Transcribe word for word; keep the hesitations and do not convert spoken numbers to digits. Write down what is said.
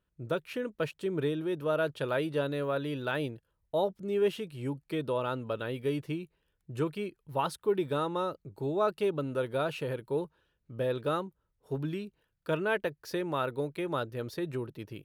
दक्षिण पश्चिम रेलवे द्वारा चलाई जाने वाली लाइन औपनिवेशिक युग के दौरान बनाई गई थी, जो कि वास्को डी गामा, गोवा के बंदरगाह शहर को बेलगाम, हुबली, कर्नाटक से मार्गों के माध्यम से जोड़ती थी।